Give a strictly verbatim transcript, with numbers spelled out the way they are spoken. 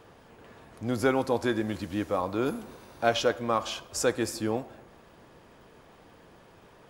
Nous allons tenter de les multiplier par deux. À chaque marche, sa question.